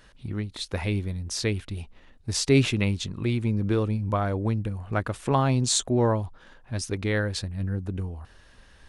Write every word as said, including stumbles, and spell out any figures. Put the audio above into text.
He reached the Haven in safety, the station agent leaving the building by a window like a flying squirrel as the garrison entered the door.